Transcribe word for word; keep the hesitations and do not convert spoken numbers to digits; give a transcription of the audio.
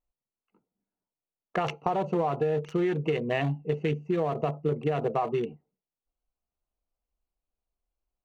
Gall paratoadau trwy'r gemau effeithio ar ddatblygiad y babi.